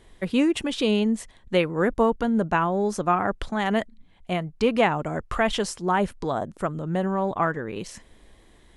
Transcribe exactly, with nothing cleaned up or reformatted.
They're huge machines. They rip open the bowels of our planet and dig out our precious lifeblood from the mineral arteries.